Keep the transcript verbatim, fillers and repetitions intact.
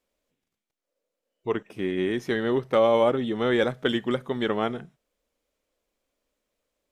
Porque si a mí me gustaba Barbie, yo me veía las películas con mi hermana.